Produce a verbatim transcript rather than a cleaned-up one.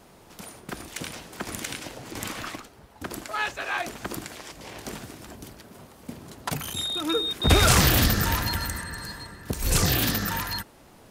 President!